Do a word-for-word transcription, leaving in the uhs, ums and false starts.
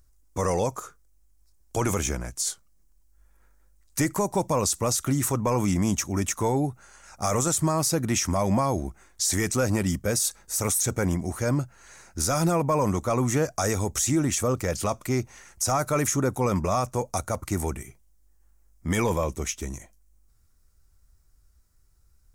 Prolog. Podvrženec. Tyko kopal splasklý fotbalový míč uličkou a rozesmál se, když Mau Mau, světle hnědý pes s roztřepeným uchem, zahnal balon do kaluže a jeho příliš velké tlapky cákaly všude kolem bláto a kapky vody. Miloval to štěně.